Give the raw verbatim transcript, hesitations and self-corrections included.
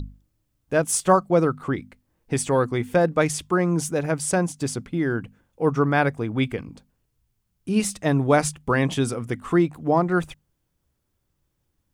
That's Starkweather Creek, historically fed by springs that have since disappeared or dramatically weakened. East and west branches of the creek wander through